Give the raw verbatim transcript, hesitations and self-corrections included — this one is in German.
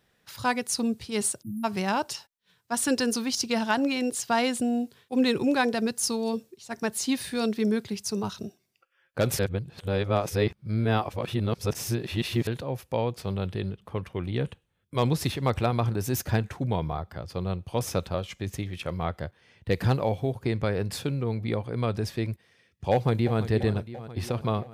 Frage zum P S A-Wert. Was sind denn so wichtige Herangehensweisen, um den Umgang damit so, ich sag mal, zielführend wie möglich zu machen? Ganz eben. Da war es nicht mehr auf euch hinaus, dass sich die Welt aufbaut, sondern den kontrolliert. Man muss sich immer klar machen, das ist kein Tumormarker, sondern ein prostataspezifischer Marker. Der kann auch hochgehen bei Entzündungen, wie auch immer. Deswegen braucht man jemanden, der den, ich sag mal,